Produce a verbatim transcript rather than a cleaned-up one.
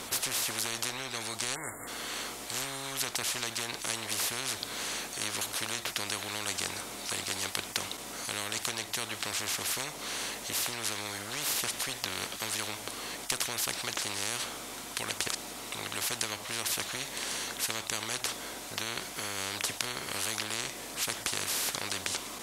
Si vous avez des nœuds dans vos gaines, vous attachez la gaine à une visseuse et vous reculez tout en déroulant la gaine. Vous allez gagner un peu de temps. Alors les connecteurs du plancher chauffant, ici nous avons huit circuits d'environ quatre-vingt-cinq mètres linéaires pour la pièce. Donc le fait d'avoir plusieurs circuits, ça va permettre de euh, un petit peu régler chaque pièce en débit.